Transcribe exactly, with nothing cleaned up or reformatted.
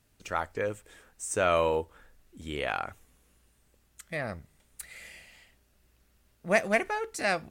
attractive. So, yeah. Yeah. What, what about, uh,